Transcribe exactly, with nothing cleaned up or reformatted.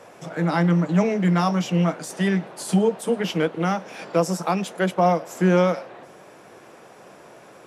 in einem jungen, dynamischen Stil zu, zugeschnitten, dass es ansprechbar für